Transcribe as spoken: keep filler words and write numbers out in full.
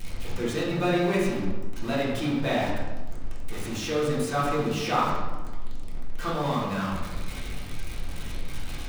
If there's anybody with you, let him keep back. If he shows himself, he'll be shot. Come along now.